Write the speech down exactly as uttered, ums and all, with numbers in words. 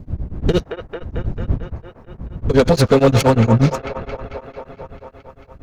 Le Japon c'est complètement différent du Guadeloupe.